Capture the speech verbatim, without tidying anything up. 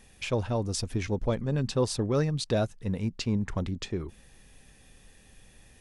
Marshal held this official appointment until Sir William's death in eighteen twenty-two.